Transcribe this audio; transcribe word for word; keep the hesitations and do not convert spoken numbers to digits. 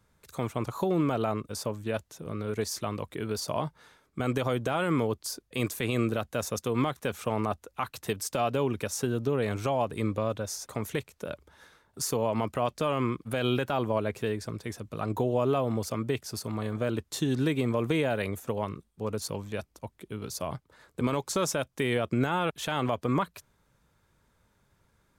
konfrontation mellan Sovjet och nu Ryssland och U S A. Men det har ju däremot inte förhindrat dessa stormakter från att aktivt stödja olika sidor i en rad inbördes konflikter. Så om man pratar om väldigt allvarliga krig som till exempel Angola och Mozambique, så såg man ju en väldigt tydlig involvering från både Sovjet och U S A. Det man också har sett är ju att när kärnvapenmakt